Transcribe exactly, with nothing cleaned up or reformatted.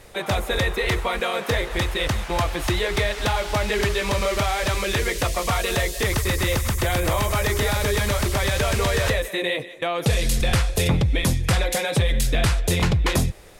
Oscillate if I don't take pity. More to see you get life on the rhythm of my ride. And my lyrics up about electricity. Girl, nobody can do you nothing cause you don't know your destiny. Yo, take that thing, miss. Can I, can I shake that thing, miss?